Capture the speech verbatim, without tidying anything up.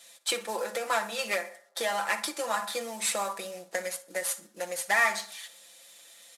Tipo, eu tenho uma amiga que ela... Aqui tem uma, aqui num shopping da minha, da, da minha cidade,